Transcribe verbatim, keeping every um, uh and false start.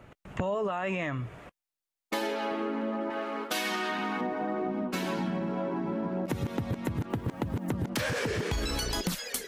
Paul I am.